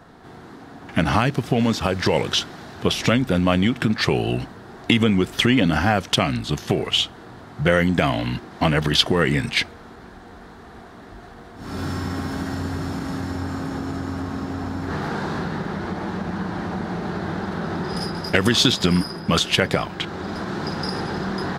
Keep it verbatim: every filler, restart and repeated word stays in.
and high-performance hydraulics for strength and minute control, even with three and a half tons of force bearing down on every square inch. Every system must check out.